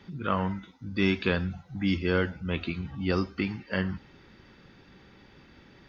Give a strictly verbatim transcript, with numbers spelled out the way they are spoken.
ground, they can be heard making yelping and